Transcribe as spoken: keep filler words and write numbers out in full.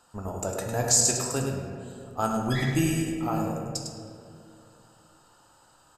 terminal that connects to Clinton on Whidbey Island.